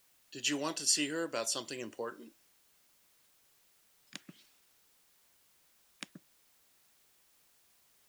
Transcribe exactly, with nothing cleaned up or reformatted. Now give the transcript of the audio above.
Did you want to see her about something important?